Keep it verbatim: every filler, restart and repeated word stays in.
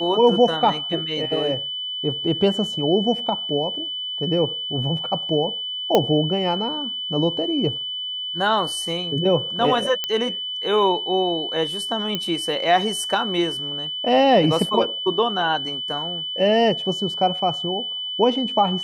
Ou eu Outro vou ficar, também que é po- meio doido. é, eu, eu penso assim, ou eu vou ficar pobre, entendeu? Ou vou ficar pobre, ou vou ganhar na, na loteria, Não, sim. entendeu? Não, mas É, é- ele, eu, o, é justamente isso, é, é arriscar mesmo, né? é, O e você negócio falou pode, tudo ou nada, então. é, tipo assim, os caras falam assim, ou, ou a gente vai